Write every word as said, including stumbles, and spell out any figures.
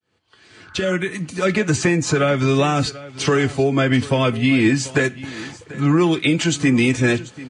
Jared, I get the sense that over the last three or four, maybe five years, that the real interest in the internet